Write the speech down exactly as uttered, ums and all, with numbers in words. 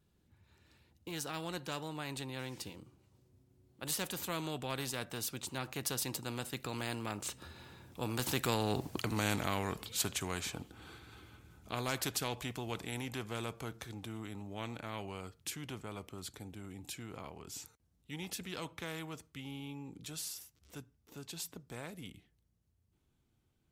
is I want to double my engineering team. I just have to throw more bodies at this, which now gets us into the mythical man month or mythical man hour situation. I like to tell people what any developer can do in one hour, two developers can do in two hours. You need to be okay with being just the, the just the baddie.